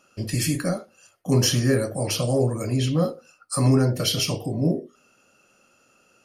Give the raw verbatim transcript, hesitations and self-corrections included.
científica considera qualsevol organisme amb un antecessor comú